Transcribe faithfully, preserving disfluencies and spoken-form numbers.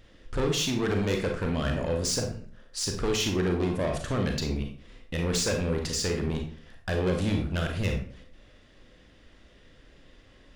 Suppose she were to make up her mind all of a sudden. Suppose she were to leave off tormenting me, and were suddenly to say to me, I love you, not him.